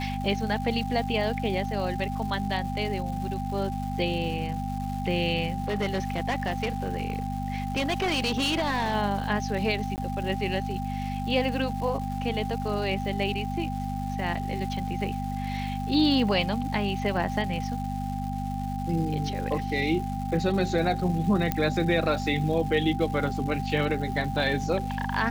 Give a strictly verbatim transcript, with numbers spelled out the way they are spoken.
Es una Feli Plateado que ella se va a volver comandante de un grupo de, de, pues de los que ataca, ¿cierto? De, tiene que dirigir a, a su ejército, por decirlo así. Y el grupo que le tocó es el Lady Six, o sea, el ochenta y seis. Y bueno, ahí se basa en eso. Bien chévere. Ok, eso me suena como una clase de racismo bélico, pero súper chévere, me encanta eso. Ajá,